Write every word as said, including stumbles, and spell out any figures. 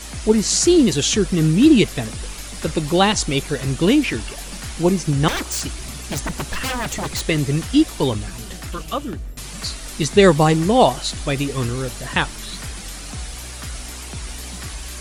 What is seen is a certain immediate benefit that the glassmaker and glazier get. What is not seen is that the power to expend an equal amount for other things is thereby lost by the owner of the house.